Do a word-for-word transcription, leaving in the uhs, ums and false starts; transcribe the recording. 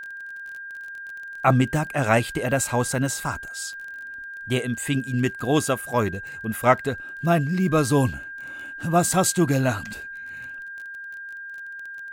Am Mittag erreichte er das Haus seines Vaters. Der empfing ihn mit großer Freude und fragte: »Mein lieber Sohn, was hast du gelernt?«